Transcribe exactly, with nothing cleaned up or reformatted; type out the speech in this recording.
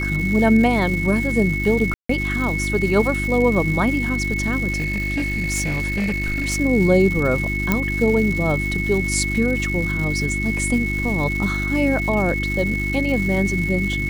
come when a man, rather than build a great house for the overflow of a mighty hospitality, would give himself in the personal labor of outgoing love to build spiritual houses like Saint Paul, a higher art than any of man's invention.